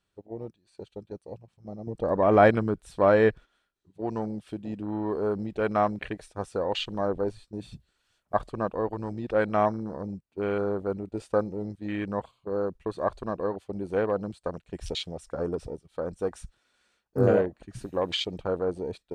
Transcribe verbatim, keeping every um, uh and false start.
wohne, die ist ja Stand jetzt auch noch von meiner Mutter, aber alleine mit zwei Wohnungen, für die du äh, Mieteinnahmen kriegst, hast du ja auch schon mal, weiß ich nicht, achthundert Euro nur Mieteinnahmen und äh, wenn du das dann irgendwie noch äh, plus achthundert Euro von dir selber nimmst, damit kriegst du ja schon was Geiles. Also für eins Komma sechs Ja. äh, kriegst du, glaube ich, schon teilweise echt